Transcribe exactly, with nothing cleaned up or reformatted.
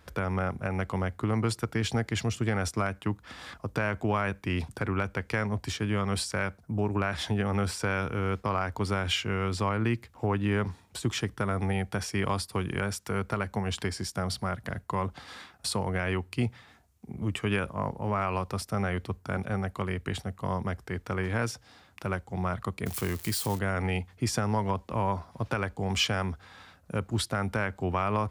értelme ennek a megkülönböztetésnek, és most ugyanezt látjuk a telco i té területeken, ott is egy olyan összeborulás, egy olyan összetalálkozás zajlik, hogy szükségtelenné teszi azt, hogy ezt Telecom és T-Systems márkákkal szolgáljuk ki. Úgyhogy a, a vállalat aztán eljutott ennek a lépésnek a megtételéhez. Telekom márkaként fogjuk kiszolgálni, hiszen maga a, a Telekom sem pusztán telco vállalat,